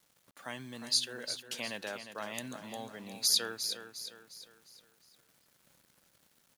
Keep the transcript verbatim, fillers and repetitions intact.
Prime Minister of Canada Brian Mulroney served there.